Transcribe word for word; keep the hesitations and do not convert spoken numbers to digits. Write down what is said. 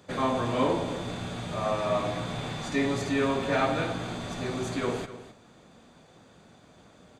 Comp remote, uh, stainless steel cabinet, stainless steel